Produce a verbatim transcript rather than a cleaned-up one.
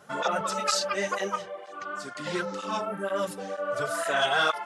Addiction to be a part of the family.